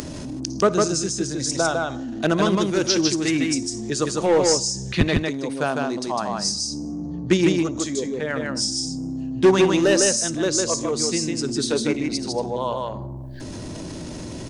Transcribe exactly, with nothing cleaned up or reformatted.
Brothers and sisters in Islam, and among the virtuous deeds is of course connecting your family ties, being good to your parents, doing less and less of your sins and disobedience to Allah.